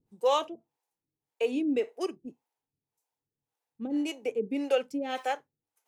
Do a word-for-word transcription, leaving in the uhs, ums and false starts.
gooto e yimɓe ɓurɗi mallidde e bindol tiyatar